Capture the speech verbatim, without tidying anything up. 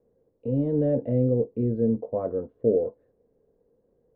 and that angle is in quadrant four.